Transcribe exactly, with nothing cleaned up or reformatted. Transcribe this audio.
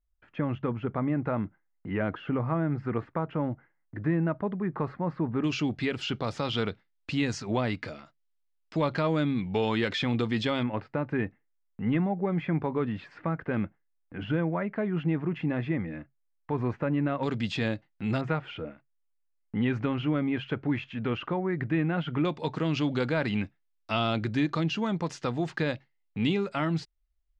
Wciąż dobrze pamiętam, jak szlochałem z rozpaczą, gdy na podbój kosmosu wyruszył pierwszy pasażer, pies Łajka. Płakałem, bo jak się dowiedziałem od taty, nie mogłem się pogodzić z faktem, że Łajka już nie wróci na Ziemię, pozostanie na orbicie na zawsze. Nie zdążyłem jeszcze pójść do szkoły, gdy nasz glob okrążył Gagarin, a gdy kończyłem podstawówkę, Neil Armstrong